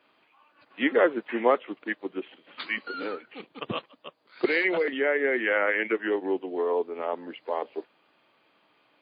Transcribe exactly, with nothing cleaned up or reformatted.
You guys are too much with people just sleeping in. But anyway, yeah, yeah, yeah. N W O ruled the world, and I'm responsible.